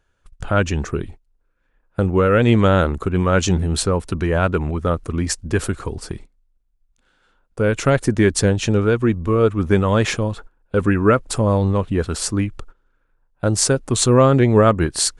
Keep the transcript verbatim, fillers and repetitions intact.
pageantry, and where any man could imagine himself to be Adam without the least difficulty. They attracted the attention of every bird within eyeshot, every reptile not yet asleep, and set the surrounding rabbits